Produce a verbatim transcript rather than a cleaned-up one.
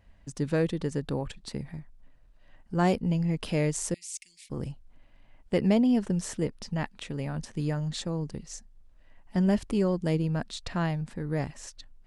as devoted as a daughter to her, lightening her cares so skilfully that many of them slipped naturally onto the young shoulders, and left the old lady much time for rest